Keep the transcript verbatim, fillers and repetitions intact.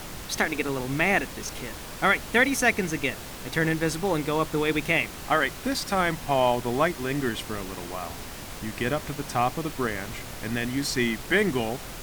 I'm starting to get a little mad at this kid. Alright, thirty seconds again. I turn invisible and go up the way we came. Alright, this time, Paul, the light lingers for a little while. You get up to the top of the branch, and then you see Bingle